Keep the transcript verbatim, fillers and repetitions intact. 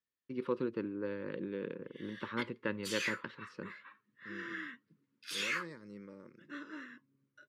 تيجي فترة ال ال الامتحانات التانية اللي هي بتاعة آخر السنة. إمم، إمم. هو أنا يعني ما